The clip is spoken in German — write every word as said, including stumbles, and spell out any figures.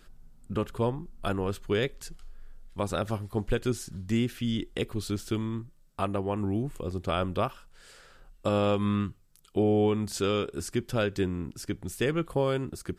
Punkt com, ein neues Projekt, was einfach ein komplettes DeFi-Ecosystem under one roof, also unter einem Dach. Ähm, und äh, es gibt halt den, es gibt einen Stablecoin, es gibt